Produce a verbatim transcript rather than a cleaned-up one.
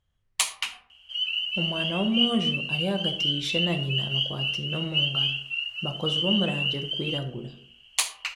Omwana w'omwojo ari ahagati y'ishe na nyina bakwataine omu ngaro bakozirwe omu rangi erikwiragura.